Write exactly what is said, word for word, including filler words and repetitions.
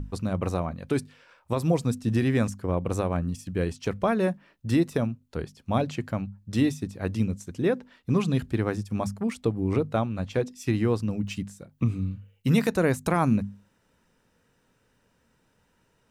образование. То есть возможности деревенского образования себя исчерпали детям, то есть мальчикам десять-одиннадцать лет, и нужно их перевозить в Москву, чтобы уже там начать серьезно учиться. Угу. И некоторая странность